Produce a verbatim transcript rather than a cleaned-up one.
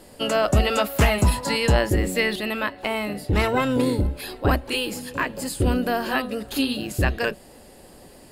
One of my friends, she was it says in my ends. Man, what me? What this? I just want the hug and keys. I got